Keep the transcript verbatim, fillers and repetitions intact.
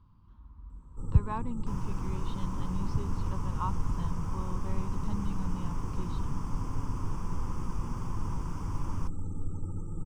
The routing configuration and usage of an aux send will vary depending on the application.